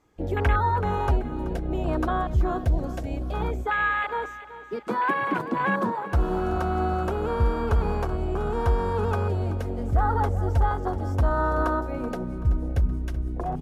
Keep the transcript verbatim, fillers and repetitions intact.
You know me, me and my troubles sit inside us. You don't know me. There's always two sides of the story.